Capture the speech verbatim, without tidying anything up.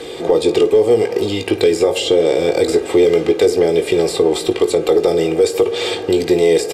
w układzie drogowym i tutaj zawsze egzekwujemy, by te zmiany finansowo w stu procentach dany inwestor nigdy nie jest